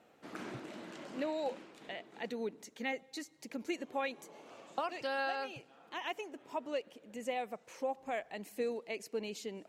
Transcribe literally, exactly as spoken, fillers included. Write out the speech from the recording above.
No, uh, I don't. Can I, just to complete the point... Order. Look, let me, I think the public deserve a proper and full explanation